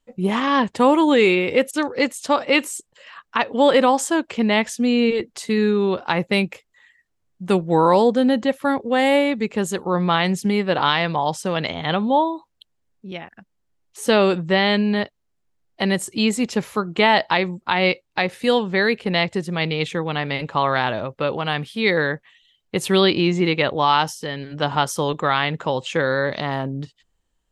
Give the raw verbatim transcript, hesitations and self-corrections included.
Yeah, totally. It's a it's to, it's I well, it also connects me to, I think, the world in a different way because it reminds me that I am also an animal. Yeah. So then, and it's easy to forget. I I I feel very connected to my nature when I'm in Colorado, but when I'm here, it's really easy to get lost in the hustle grind culture and